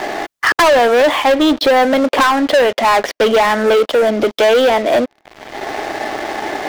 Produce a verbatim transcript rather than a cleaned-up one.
However, heavy German counterattacks began later in the day and in